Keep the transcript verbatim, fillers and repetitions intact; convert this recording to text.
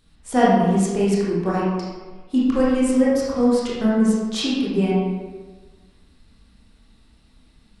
Suddenly his face grew bright. He put his lips close to Irma's cheek again.